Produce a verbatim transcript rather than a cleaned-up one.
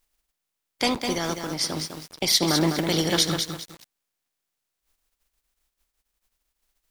Ten cuidado con eso. Es sumamente peligroso.